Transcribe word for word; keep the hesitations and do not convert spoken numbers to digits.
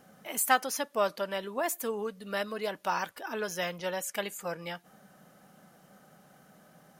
È stato sepolto nel Westwood Memorial Park a Los Angeles, California.